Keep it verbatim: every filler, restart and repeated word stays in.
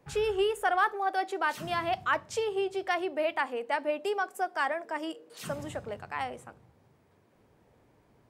ची ही सर्वात महत्त्वाची बातमी आहे। आजची ही जी काही भेट आहे त्या भेटीमागचं कारण काही समजू शकले का, काय आहे सांग?